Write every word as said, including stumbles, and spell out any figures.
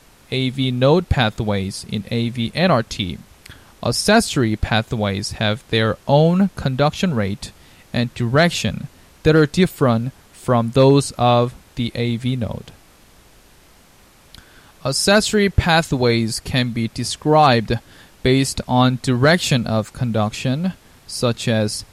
A V node pathways in A V N R T. Accessory pathways have their own conduction rate and direction that are different from those of the A V node. Accessory pathways can be described based on direction of conduction, such as